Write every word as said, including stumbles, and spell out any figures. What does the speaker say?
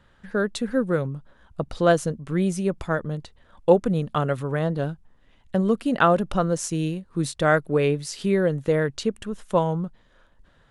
her to her room, a pleasant, breezy apartment opening on a veranda, and looking out upon the sea, whose dark waves here and there tipped with foam